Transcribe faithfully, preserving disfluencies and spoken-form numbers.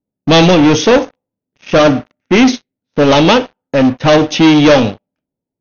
Mahmood Yusuf, Shahid Hafiz Selamat, and Chow Chee Yong.